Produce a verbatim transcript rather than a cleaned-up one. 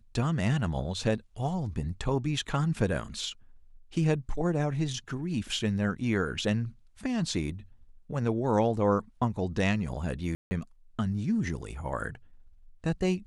Dumb animals had all been Toby's confidants. He had poured out his griefs in their ears and fancied, when the world or Uncle Daniel had used him unusually hard, that they